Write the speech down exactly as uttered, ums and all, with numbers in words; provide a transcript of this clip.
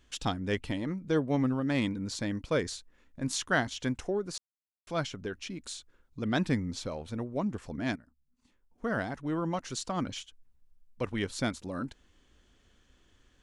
Each time they came, their woman remained in the same place, and scratched and tore the flesh of their cheeks, lamenting themselves in a wonderful manner. Whereat we were much astonished. But we have since learnt